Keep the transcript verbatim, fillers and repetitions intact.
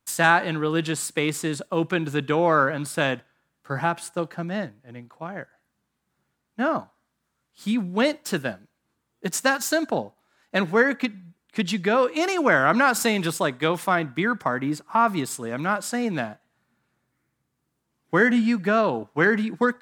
sat in religious spaces, opened the door and said, perhaps they'll come in and inquire. No, he went to them. It's that simple. And where could, could you go? Anywhere. I'm not saying just like go find beer parties, obviously. I'm not saying that. Where do you go? Where do you, where,